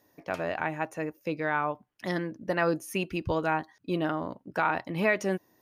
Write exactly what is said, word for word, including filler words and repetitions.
of it I had to figure out. And then I would see people that, you know, got inheritance